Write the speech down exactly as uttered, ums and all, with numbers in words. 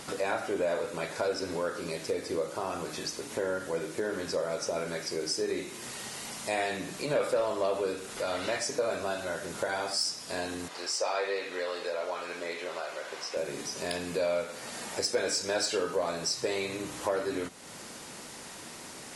after that, with my cousin working at Teotihuacan, which is the pyramid, where the pyramids are outside of Mexico City, and, you know, fell in love with uh, Mexico and Latin American crafts, and decided really that I wanted to major in Latin American studies. And uh, I spent a semester abroad in Spain, partly to